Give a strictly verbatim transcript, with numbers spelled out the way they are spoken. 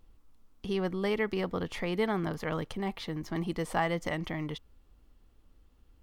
He would later be able to trade in on those early connections when he decided to enter into